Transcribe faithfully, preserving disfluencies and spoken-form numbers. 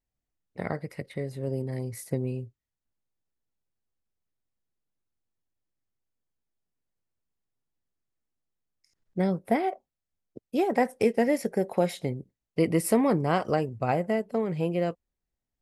The architecture is really nice to me. Now that, yeah, that's it. That is a good question. Did, did someone not like buy that though and hang it up?